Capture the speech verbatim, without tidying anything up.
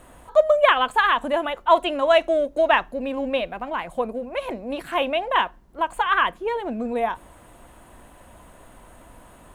ก็มึงอยากรักสะอาดคนเดียวทำไมเอาจริงนะเว้ยกูกูแบบกูมีรูเมทมาตั้งหลายคนกูไม่เห็นมีใครแม่งแบบรักสะอาดที่อะไรเหมือนมึงเลยอะ